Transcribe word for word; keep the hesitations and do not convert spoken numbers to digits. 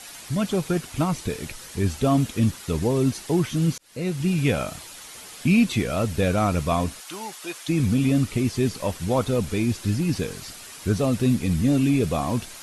Much of it plastic is dumped into the world's oceans every year. Each year, there are about two hundred fifty million cases of water-based diseases, resulting in nearly about